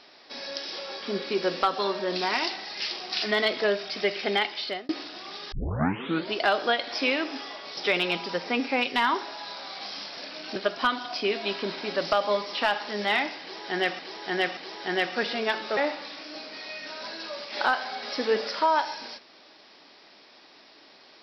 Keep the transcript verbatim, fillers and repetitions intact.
You can see the bubbles in there. And then it goes to the connection. The outlet tube, it's draining into the sink right now. With the pump tube, you can see the bubbles trapped in there, and they're and they're and they're pushing up the up to the top